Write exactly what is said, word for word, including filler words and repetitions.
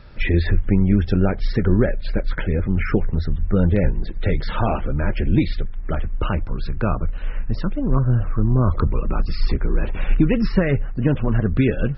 Matches have been used to light cigarettes. That's clear from the shortness of the burnt ends. It takes half a match, at least, to light a pipe or a cigar, but there's something rather remarkable about this cigarette. You did say the gentleman had a beard.